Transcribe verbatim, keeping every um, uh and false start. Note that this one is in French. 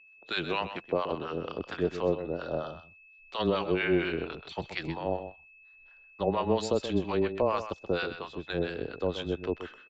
des gens qui parlent euh, au téléphone euh, dans la rue, euh, tranquillement. Normalement, ça, tu ne voyais pas certains- dans une, dans une époque.